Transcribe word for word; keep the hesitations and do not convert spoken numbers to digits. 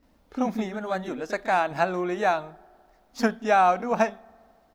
พรุ่งนี้มันวันหยุดราชการฮะรู้หรือยังหยุดยาวด้วย